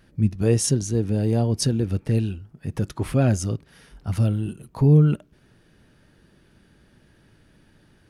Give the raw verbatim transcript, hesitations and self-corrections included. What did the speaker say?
מתבאס על זה והיה רוצה לבטל את התקופה הזאת, אבל כל